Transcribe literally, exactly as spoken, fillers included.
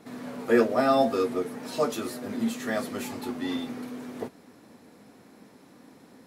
They allow the, the clutches in each transmission to be